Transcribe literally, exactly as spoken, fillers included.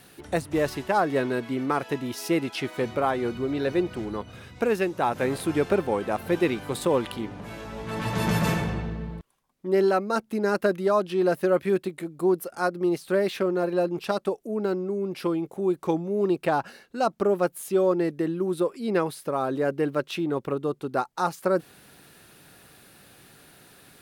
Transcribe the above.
S B S Italian di martedì sedici febbraio duemilaventuno, presentata in studio per voi da Federico Solchi. Nella mattinata di oggi la Therapeutic Goods Administration ha rilanciato un annuncio in cui comunica l'approvazione dell'uso in Australia del vaccino prodotto da AstraZeneca